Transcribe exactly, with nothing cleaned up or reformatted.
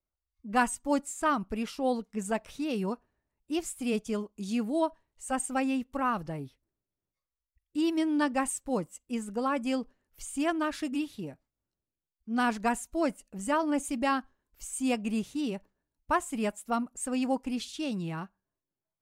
Господь сам пришел к Закхею и встретил его со своей правдой. Именно Господь изгладил все наши грехи. Наш Господь взял на себя все грехи посредством своего крещения,